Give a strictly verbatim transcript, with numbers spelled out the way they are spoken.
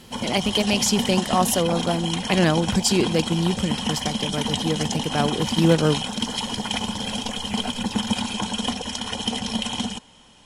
And I think it makes you think also of, um, I don't know, it puts you, like when you put it into perspective, like if you ever think about, if you ever